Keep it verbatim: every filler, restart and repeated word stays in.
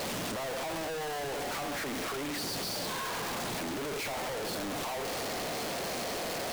by humble country priests and little chapels and out